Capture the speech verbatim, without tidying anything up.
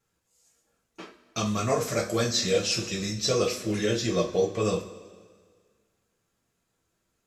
Amb menor freqüència s'utilitza les fulles i la polpa del